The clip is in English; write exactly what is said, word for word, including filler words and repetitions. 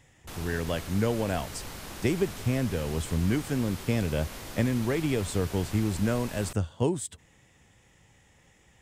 career like no one else. David Kando was from Newfoundland, Canada, and in radio circles he was known as the host